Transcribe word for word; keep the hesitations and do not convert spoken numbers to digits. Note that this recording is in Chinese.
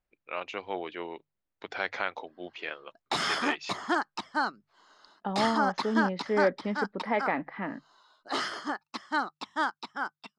然后之后我就不太看恐怖片了，这类型。哦，所以你是平时不太敢看。